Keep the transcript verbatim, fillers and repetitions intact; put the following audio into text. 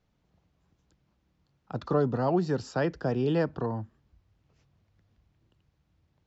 открой браузер сайт карелия про